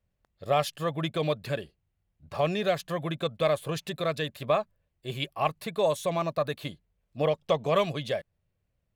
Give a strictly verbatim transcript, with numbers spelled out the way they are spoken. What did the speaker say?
ରାଷ୍ଟ୍ରଗୁଡ଼ିକ ମଧ୍ୟରେ ଧନୀ ରାଷ୍ଟ୍ରଗୁଡ଼ିକ ଦ୍ୱାରା ସୃଷ୍ଟି କରାଯାଇଥିବା ଏହି ଆର୍ଥିକ ଅସମାନତା ଦେଖି ମୋ ରକ୍ତ ଗରମ ହୋଇଯାଏ।